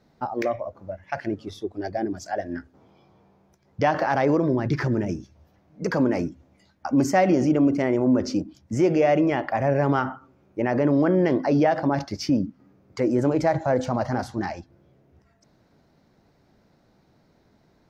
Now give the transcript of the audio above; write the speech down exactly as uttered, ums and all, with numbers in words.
Allahu akbar, haka nake so kuna gane matsalan nan. Da haka a rayuwar mu ma duka muna yi, duka muna yi. Misali yanzu idan mutane neman mace, zai ga yarinya ƙararrama yana ganin wannan ai ya kamata ta ce ya zama ita ta fara cewa ma tana suna ai.